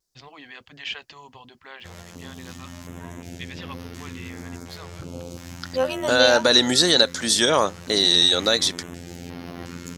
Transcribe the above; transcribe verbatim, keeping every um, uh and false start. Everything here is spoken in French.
Des endroits où il y avait un peu des châteaux au bord de plage et on aimait bien aller là-bas. Mais vas-y, raconte-moi les, euh, les musées un peu. Euh, bah, les musées, il y en a plusieurs, et il y en a que j'ai pu